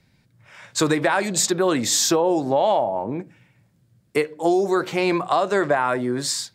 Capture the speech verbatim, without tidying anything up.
So they valued stability so long, it overcame other values